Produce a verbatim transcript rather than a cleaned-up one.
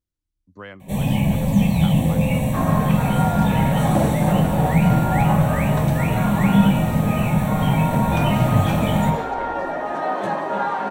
brand voice.